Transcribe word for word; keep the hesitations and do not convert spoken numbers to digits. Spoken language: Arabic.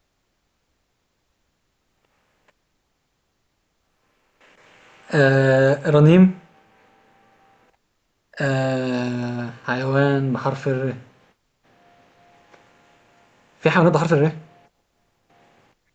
آه رنيم. آه حيوان بحرف الر. في حيوانات بحرف الر.